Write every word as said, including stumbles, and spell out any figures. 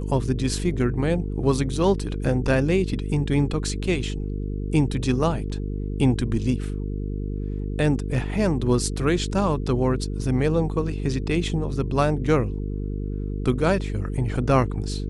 of the disfigured man was exalted and dilated into intoxication, into delight, into belief. And a hand was stretched out towards the melancholy hesitation of the blind girl, to guide her in her darkness.